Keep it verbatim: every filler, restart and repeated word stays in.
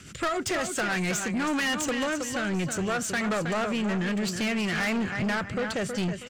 protest song. I said, no, man, it's a love song. It's a love song about loving and understanding. I'm not protesting.